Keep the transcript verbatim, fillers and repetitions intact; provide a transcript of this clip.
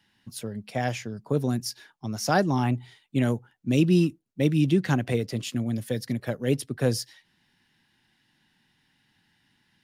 or in cash or equivalents on the sideline, you know, maybe, maybe you do kind of pay attention to when the Fed's going to cut rates, because